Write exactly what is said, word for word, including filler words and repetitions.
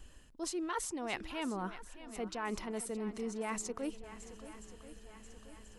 Well, she must know Aunt Pamela, said John Tennyson enthusiastically.